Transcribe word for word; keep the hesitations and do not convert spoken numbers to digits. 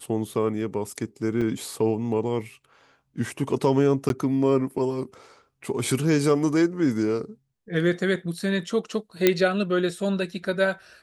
son saniye basketleri, savunmalar, üçlük atamayan takımlar falan. Çok aşırı heyecanlı değil miydi ya? Evet evet, bu sene çok çok heyecanlı, böyle son dakikada